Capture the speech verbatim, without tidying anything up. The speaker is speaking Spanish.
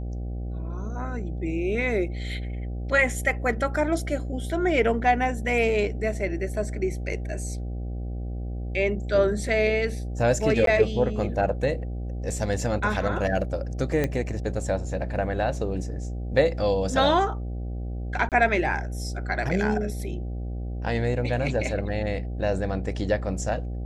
Ay, ve. Pues te cuento, Carlos, que justo me dieron ganas de, de hacer de estas crispetas. Entonces Sabes que voy yo, a yo por ir. contarte, eh, también se me antojaron Ajá. re harto. ¿Tú qué, qué crispetas te vas a hacer? ¿Acarameladas o dulces? ¿Ve? ¿O saladas? No, acarameladas, A acarameladas, mí, sí. a mí me dieron ganas de hacerme las de mantequilla con sal.